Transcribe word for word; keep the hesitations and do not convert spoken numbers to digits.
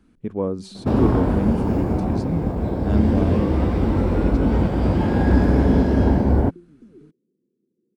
It was a good opening for the season, and I